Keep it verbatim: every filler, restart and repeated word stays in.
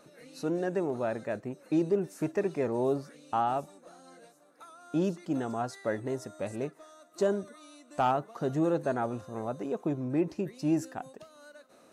सुन्नत मुबारक थी। ईद उल फितर के रोज़ आप ईद की नमाज पढ़ने से पहले चंद ताक खजूर तनावल फरमाते या कोई मीठी चीज़ खाते।